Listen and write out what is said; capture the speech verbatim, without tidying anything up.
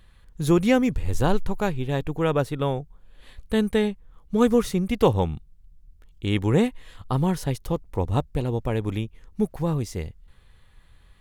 যদি আমি ভেজাল থকা হীৰা এটুকুৰা বাছি লওঁ তেন্তে মই বৰ চিন্তিত হ'ম। এইবোৰে আমাৰ স্বাস্থ্যত প্ৰভাৱ পেলাব পাৰে বুলি মোক কোৱা হৈছে।